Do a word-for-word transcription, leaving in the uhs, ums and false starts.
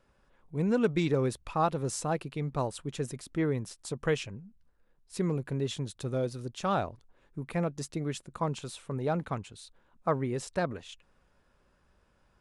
When the libido is part of a psychic impulse which has experienced suppression, similar conditions to those of the child, who cannot distinguish the conscious from the unconscious, are re-established.